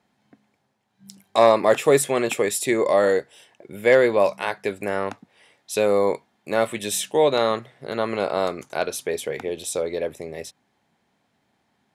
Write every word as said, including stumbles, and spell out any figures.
Um, our choice one and choice two are very well active now. So now if we just scroll down, and I'm going to um, add a space right here just so I get everything nice.